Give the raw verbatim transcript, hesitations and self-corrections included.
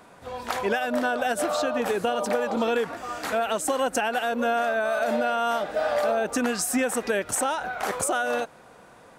إلى أن للأسف الشديد إدارة بلدية المغرب أصرت على أن أن تنهج سياسة الإقصاء إقصاء